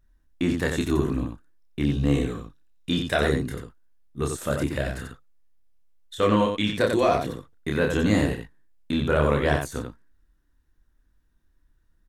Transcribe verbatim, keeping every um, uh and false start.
il taciturno, il nero, il talento, lo sfaticato. Sono il tatuato, il ragioniere, il bravo ragazzo.